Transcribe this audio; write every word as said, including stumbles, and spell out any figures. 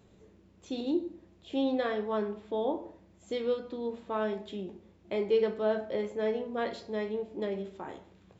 T three nine one four zero two five G and date of birth is nineteen March nineteen ninety five